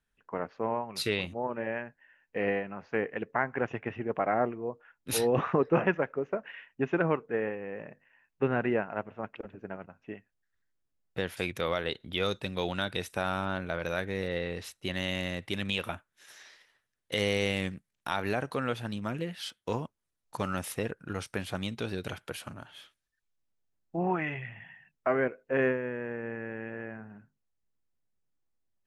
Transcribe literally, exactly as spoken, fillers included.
El corazón, los Sí. pulmones, eh, no sé, el páncreas si es que sirve para algo, o, o todas esas cosas, yo se las or- eh, donaría a las personas que lo necesiten, la verdad, sí. Perfecto, vale. Yo tengo una que está, la verdad que es- tiene, tiene miga. Eh, ¿hablar con los animales o conocer los pensamientos de otras personas? Uy, a ver, eh,